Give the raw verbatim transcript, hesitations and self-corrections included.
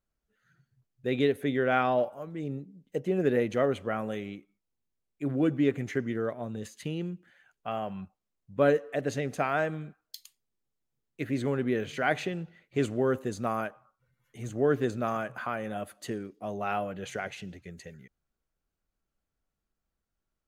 They get it figured out. I mean, at the end of the day, Jarvis Brownlee, it would be a contributor on this team. Um, but at the same time, if he's going to be a distraction, his worth is not his worth is not high enough to allow a distraction to continue.